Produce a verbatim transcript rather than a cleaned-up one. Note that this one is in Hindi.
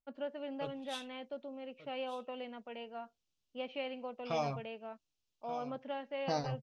मथुरा से वृंदावन अच्छा। जाना है तो तुम्हें रिक्शा या अच्छा। ऑटो लेना पड़ेगा, या शेयरिंग ऑटो लेना हाँ। पड़ेगा। और हाँ। मथुरा से अगर हाँ।